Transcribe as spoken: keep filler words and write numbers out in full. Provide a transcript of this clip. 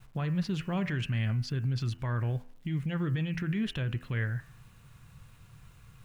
"Why, Missus Rogers, ma'am," said Missus Bartle, "you've never been introduced, I declare."